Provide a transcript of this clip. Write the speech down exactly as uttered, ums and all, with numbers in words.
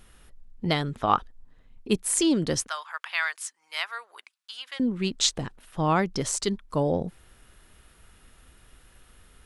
Nan thought. It seemed as though her parents never would even reach that far distant goal.